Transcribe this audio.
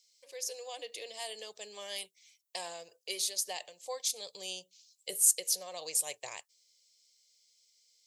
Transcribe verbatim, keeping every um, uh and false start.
person who wanted to and had an open mind. Um, it's just that unfortunately, it's it's not always like that.